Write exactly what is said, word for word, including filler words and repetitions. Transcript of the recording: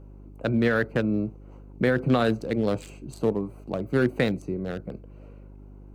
American, Americanized English, sort of like very fancy American.